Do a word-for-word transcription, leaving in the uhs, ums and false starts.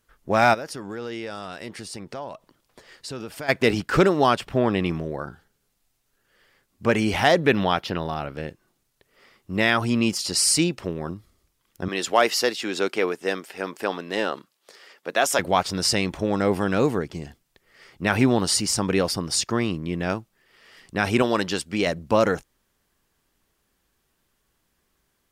Wow, that's a really uh, interesting thought. So the fact that he couldn't watch porn anymore, but he had been watching a lot of it, now he needs to see porn. I mean, his wife said she was okay with them, him filming them, but that's like watching the same porn over and over again. Now he wants to see somebody else on the screen, you know? Now he don't want to just be at butter